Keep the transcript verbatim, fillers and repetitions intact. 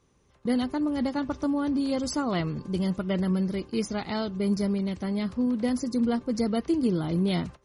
dan akan mengadakan pertemuan di Yerusalem dengan Perdana Menteri Israel Benjamin Netanyahu dan sejumlah pejabat tinggi lainnya.